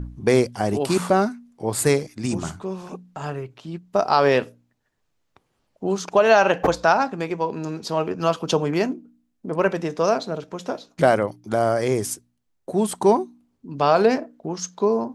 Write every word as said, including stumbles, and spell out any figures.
B, Arequipa, Uf, o C, Lima. Cusco, Arequipa. A ver, Cus- ¿cuál era la respuesta A? Que me equivo- no, se me olvidó, no la he escuchado muy bien. ¿Me puedo repetir todas las respuestas? Claro, la es Cusco, Vale, Cusco.